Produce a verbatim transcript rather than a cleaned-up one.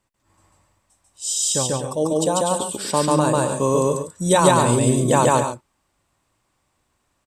小高加索山脉和亚美尼亚